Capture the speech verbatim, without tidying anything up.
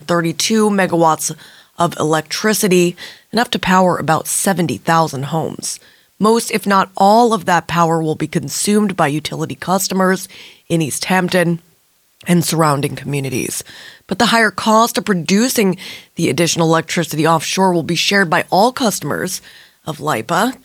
thirty-two megawatts of electricity, enough to power about seventy thousand homes. Most, if not all, of that power will be consumed by utility customers in East Hampton and surrounding communities. But the higher cost of producing the additional electricity offshore will be shared by all customers of LIPA.